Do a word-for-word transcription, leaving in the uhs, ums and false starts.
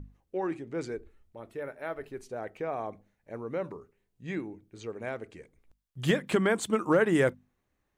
Or you can visit montana advocates dot com. And remember, you deserve an advocate. Get commencement ready at